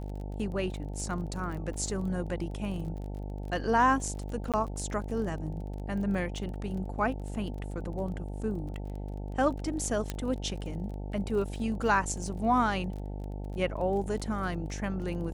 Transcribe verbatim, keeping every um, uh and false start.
He waited some time, but still nobody came. At last the clock struck eleven, and the merchant, being quite faint for the want of food, helped himself to a chicken and to a few glasses of wine, yet all the time trembling with